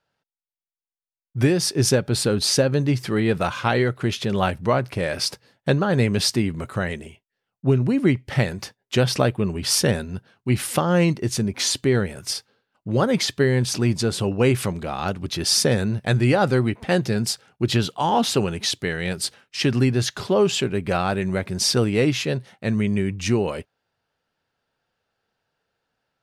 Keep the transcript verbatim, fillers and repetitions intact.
This is episode seventy-three of the Higher Christian Life broadcast, and my name is Steve McCraney. When we repent, just like when we sin, we find it's an experience. One experience leads us away from God, which is sin, and the other, repentance, which is also an experience, should lead us closer to God in reconciliation and renewed joy.